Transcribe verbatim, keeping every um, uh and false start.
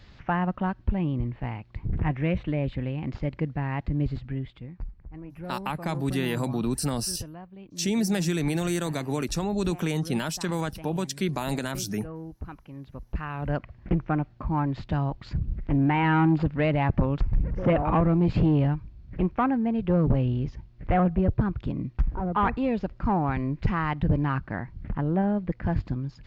Five o'clock plain, in fact. I dressed leisurely and said goodbye to missus Brewster. A aká bude jeho budúcnosť? Čím sme žili minulý rok a kvôli čomu budú klienti navštevovať pobočky bank navždy? In front of many doorways, there would be a pumpkin, or ears of corn tied to the knocker. I love the customs